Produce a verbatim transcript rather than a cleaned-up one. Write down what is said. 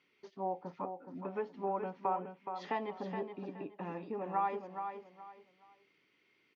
walk of, bewust worden van schending van hu uh, human rights.